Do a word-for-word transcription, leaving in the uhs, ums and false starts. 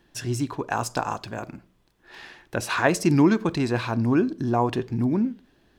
das Risiko erster Art werden. Das heißt, die Nullhypothese H null lautet nun,